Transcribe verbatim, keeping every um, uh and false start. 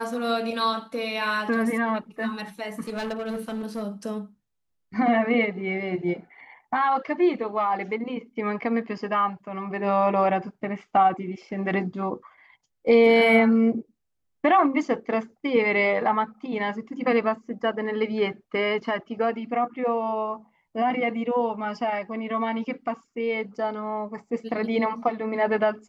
solo di notte al Solo di Trastevere notte. Summer Festival, quello che fanno sotto. Ah, vedi, vedi. Ah, ho capito quale, bellissimo, anche a me piace tanto, non vedo l'ora tutte le estati di scendere giù. Eh, Ehm, Però invece a Trastevere la mattina, se tu ti fai le passeggiate nelle viette, cioè ti godi proprio l'aria di Roma, cioè con i romani che passeggiano, queste stradine un po' bellissimo. illuminate dal